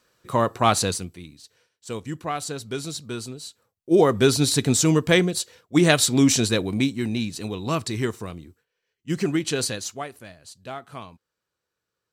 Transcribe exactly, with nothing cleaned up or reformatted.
card processing fees. So if you process business to business or business to consumer payments, we have solutions that will meet your needs and would love to hear from you. You can reach us at swipe fast dot com.